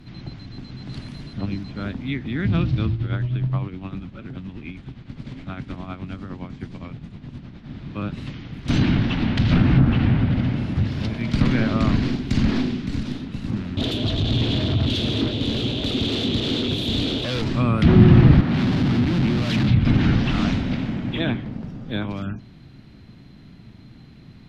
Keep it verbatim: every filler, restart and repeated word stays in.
Don't even try. Your, your no scopes are actually probably one of the better in the league. Not gonna lie, whenever I watch your V O D. But I think okay, um oh uh you like yeah. Yeah, well